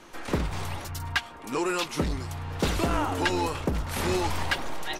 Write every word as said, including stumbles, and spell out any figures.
Know that I'm dreaming. Pour, full.